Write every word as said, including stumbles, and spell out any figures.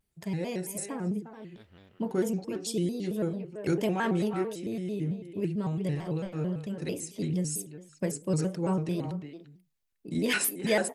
É, você sabe. Uma coisa intuitiva. Eu tenho uma amiga que o irmão dela tem três filhas com a esposa atual dele. E as, e as